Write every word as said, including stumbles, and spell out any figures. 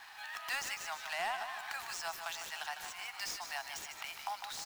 Deux exemplaires que vous offre Gisèle Ratzé de son dernier C D en douceur.